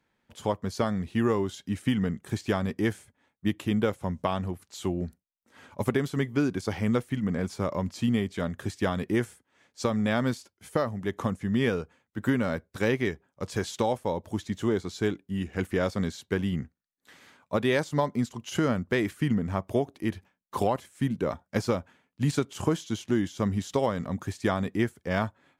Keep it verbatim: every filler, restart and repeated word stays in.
optrådt med sangen Heroes i filmen Christiane F. Wir Kinder vom Bahnhof Zoo. Og for dem, som ikke ved det, så handler filmen altså om teenageren Christiane F., som nærmest før hun bliver konfirmeret, begynder at drikke og tage stoffer og prostituere sig selv i halvfjerdsernes Berlin. Og det er som om instruktøren bag filmen har brugt et gråt filter, altså lige så trøstesløs som historien om Christiane F. er,